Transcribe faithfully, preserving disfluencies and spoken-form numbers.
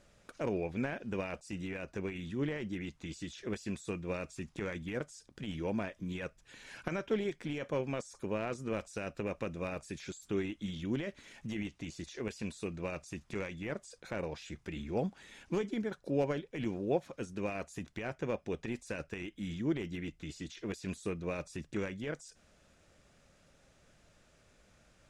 Ровно двадцать девятого июля девять тысяч восемьсот двадцать килогерц, приема нет. Анатолий Клепов, Москва, с двадцатого по двадцать шестое июля девять тысяч восемьсот двадцать килогерц, хороший прием. Владимир Коваль, Львов, с двадцать пятого по тридцатое июля девять тысяч восемьсот двадцать килогерц,